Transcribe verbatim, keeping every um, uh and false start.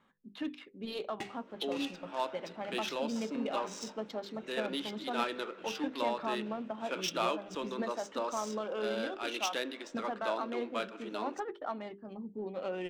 Türk bir avukatla çalışmak isterim. Hani başka bir milletin bir avukatla çalışmak isterim. Sonuçta o Türkiye kanunları daha iyi. Yani biz mesela Türk kanunları öğreniyoruz şu an. Mesela ben Amerika'ya gittiğim zaman tabii ki Amerika'nın hukukunu öğreniyorum.